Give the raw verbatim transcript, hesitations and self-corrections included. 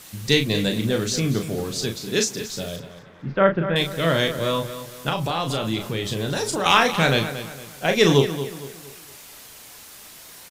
Dignan that you've never seen before sticks to this stick side, you start to think, all right, well, now Bob's out of the equation. And that's where I kind of, I get a little...